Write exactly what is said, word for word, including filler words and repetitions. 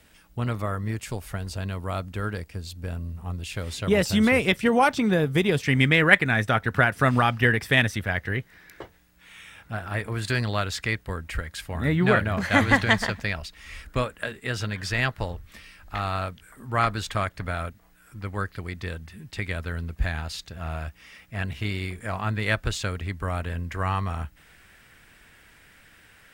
One of our mutual friends, I know, Rob Dyrdek, has been on the show several yes, times. Yes, you may. If you're watching the video stream, you may recognize Doctor Pratt from Rob Dyrdek's Fantasy Factory. I, I was doing a lot of skateboard tricks for him. Yeah, you no, were. No, I was doing something else. But uh, as an example, uh, Rob has talked about the work that we did together in the past, uh, and he on the episode he brought in drama.